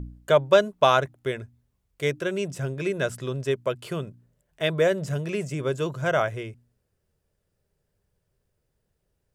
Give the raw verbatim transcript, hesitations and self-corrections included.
Cubbon park पिणु केतिरनि ई झंगली नसुलनि जे पखियुनि ऐं ॿियनि झंगली जीव जो घरु आहे।